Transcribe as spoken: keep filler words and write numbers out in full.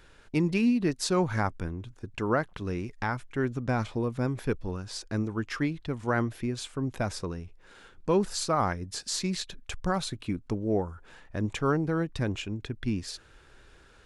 Indeed, it so happened that directly after the battle of Amphipolis and the retreat of Ramphius from Thessaly, both sides ceased to prosecute the war and turned their attention to peace.